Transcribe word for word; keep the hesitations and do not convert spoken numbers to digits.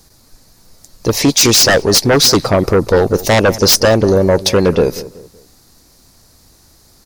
The feature set was mostly comparable with that of the standalone alternative.